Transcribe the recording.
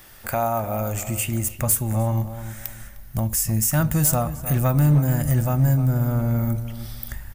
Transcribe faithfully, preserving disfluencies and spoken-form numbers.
car euh, je l'utilise pas souvent. Donc c'est c'est un peu ça. Elle va même elle va même euh,